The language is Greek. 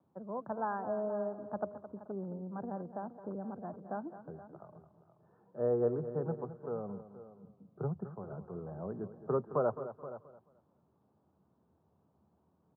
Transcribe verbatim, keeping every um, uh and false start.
Εγώ, καλά, ε, καταπληκτική Μαργαρίτα, κυρία Μαργαρίτα. Ε, η αλήθεια είναι πως ε, πρώτη φορά το λέω, γιατί πρώτη φορά